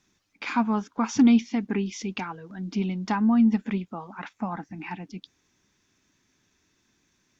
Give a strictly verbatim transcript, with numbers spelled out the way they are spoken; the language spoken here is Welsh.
Cafodd gwasanaethau brys eu galw yn dilyn damwain ddifrifol ar ffordd yng Ngheredigion.